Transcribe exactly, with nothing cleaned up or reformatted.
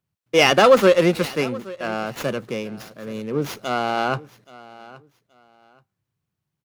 Yeah, that was a, an interesting uh, set of games. I mean, it was uh,